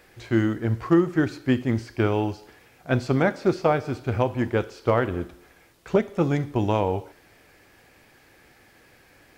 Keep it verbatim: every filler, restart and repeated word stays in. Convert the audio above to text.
to improve your speaking skills and some exercises to help you get started, click the link below.